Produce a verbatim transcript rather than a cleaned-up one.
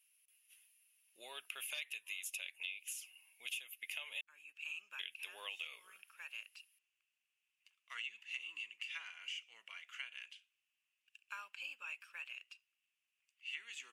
Ward perfected these techniques, which have become Are you paying by cash the world over. Or in credit? Are you paying in cash or by credit? I'll pay by credit. Here is your